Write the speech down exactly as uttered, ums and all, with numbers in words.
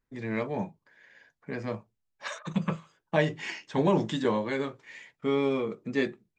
일이라고. 그래서 아이 정말 웃기죠. 그래서 그 이제